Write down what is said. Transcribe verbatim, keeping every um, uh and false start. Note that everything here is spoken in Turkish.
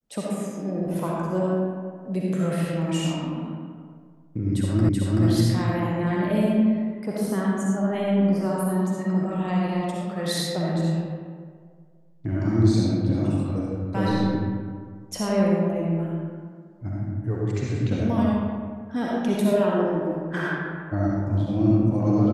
Çok e, farklı bir profil var şu anda. Çok Hmm, çok karışık her yer. Yani en kötü semtinden en güzel semtine kadar her yer çok karışık bence. yani hangi semtte Ankara'da burası? Ben Çayyolu'ndayım ben. Ha, yok, küçücük yer. Var. Ha, Keçiören'de mi bu? Ha, o zaman oralar